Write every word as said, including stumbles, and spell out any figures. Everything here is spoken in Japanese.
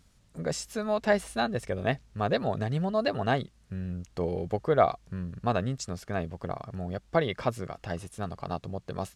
質も大切なんですけどね。まあでも何者でもないうんと僕ら、うん、まだ認知の少ない僕らはもうやっぱり数が大切なのかなと思ってます。